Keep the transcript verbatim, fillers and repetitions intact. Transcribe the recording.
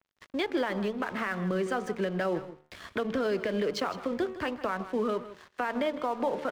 nhất là những bạn hàng mới giao dịch lần đầu. Đồng thời cần lựa chọn phương thức thanh toán phù hợp và nên có bộ phận